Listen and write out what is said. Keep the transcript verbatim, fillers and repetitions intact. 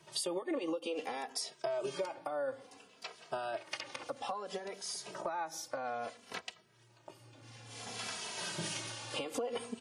so we're going to be looking at, uh, we've got our uh, apologetics class uh, pamphlet.